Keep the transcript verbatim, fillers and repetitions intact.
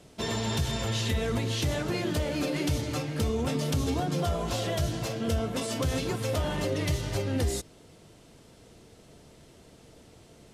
Sherry, Sherry lady, going through emotion. Love is where you find it. Listen.